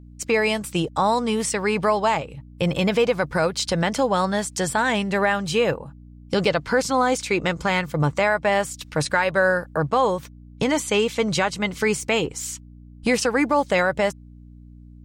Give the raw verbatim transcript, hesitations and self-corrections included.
Experience the all-new Cerebral Way, an innovative approach to mental wellness designed around you. You'll get a personalized treatment plan from a therapist, prescriber, or both in a safe and judgment-free space. Your Cerebral therapist